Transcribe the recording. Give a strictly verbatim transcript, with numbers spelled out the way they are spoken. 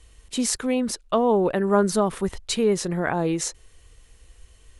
She screams, "Oh," and runs off with tears in her eyes.